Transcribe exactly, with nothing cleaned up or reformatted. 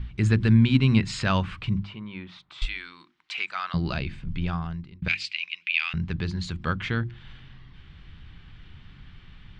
is that the meeting itself continues to take on a life beyond investing and beyond the business of Berkshire.